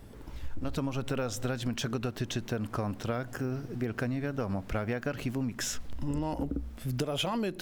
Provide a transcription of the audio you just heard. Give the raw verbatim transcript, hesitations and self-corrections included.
No to może teraz zdradźmy, czego dotyczy ten kontrakt. Wielka niewiadomo, prawie jak archiwum X. No, wdrażamy